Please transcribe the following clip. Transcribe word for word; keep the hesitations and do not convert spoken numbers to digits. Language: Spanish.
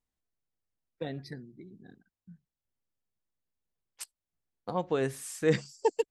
Cancha andina. No, pues